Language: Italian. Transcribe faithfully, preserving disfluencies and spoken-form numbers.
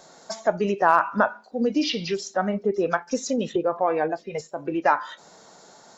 stabilità, ma come dici giustamente te, ma che significa poi alla fine stabilità?